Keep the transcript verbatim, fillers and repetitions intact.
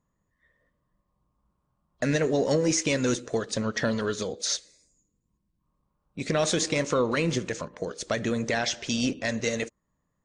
And then it will only scan those ports and return the results. You can also scan for a range of different ports by doing dash P, and then if